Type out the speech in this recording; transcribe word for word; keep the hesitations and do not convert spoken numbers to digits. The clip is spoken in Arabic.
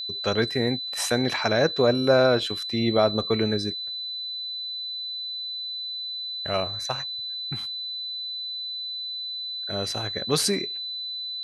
اضطريتي ان انت تستني الحلقات ولا شفتيه بعد ما كله نزل؟ اه صح. اه صح كده، بصي.